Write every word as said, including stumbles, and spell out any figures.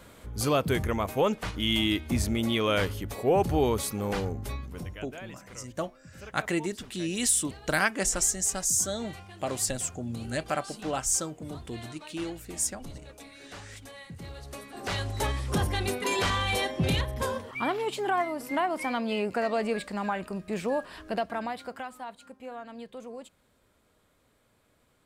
Золотой граммофон e изменила hip-hop, no... Um pouco mais. Então, acredito que isso traga essa sensação para o senso comum, né? Para a população como um todo, de que houve esse aumento. Она мне очень нравилась, нравилась она мне, когда была девочка на маленьком Peugeot, когда про мальчика-красавчика пела, она мне тоже очень...